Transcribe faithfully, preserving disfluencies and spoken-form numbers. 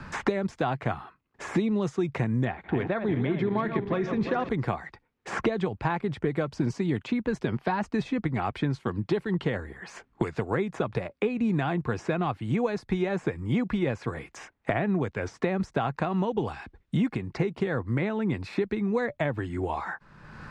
Stamps dot com. Seamlessly connect with every major marketplace and shopping cart. Schedule package pickups and see your cheapest and fastest shipping options from different carriers, with rates up to eighty-nine percent off U S P S and U P S rates. And with the Stamps dot com mobile app, you can take care of mailing and shipping wherever you are.